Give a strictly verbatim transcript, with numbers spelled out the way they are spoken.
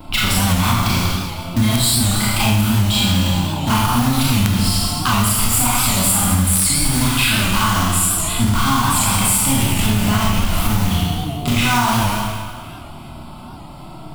No smoke and lynching by all things, our successors on supernatural paths, and paths like a spirit through the valley before me, the drive.